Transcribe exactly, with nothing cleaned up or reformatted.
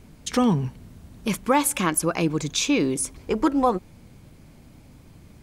Strong. If breast cancer were able to choose, it wouldn't want